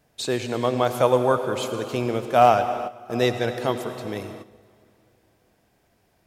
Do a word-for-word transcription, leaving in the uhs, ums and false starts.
Precision among my fellow workers for the kingdom of God, and they've been a comfort to me.